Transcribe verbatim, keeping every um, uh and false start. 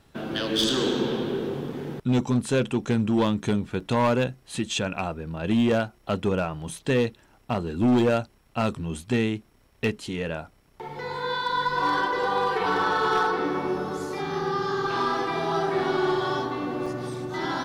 Në koncert u kënduan këngë fetare, si që janë Ave Maria, Adoramus Te, Alleluja, Agnus Dei e tjera.